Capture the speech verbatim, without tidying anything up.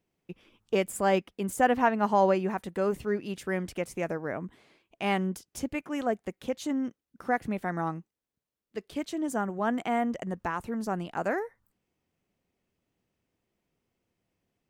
It's like, instead of having a hallway, you have to go through each room to get to the other room. And typically, like, the kitchen, correct me if I'm wrong, the kitchen is on one end and the bathroom's on the other?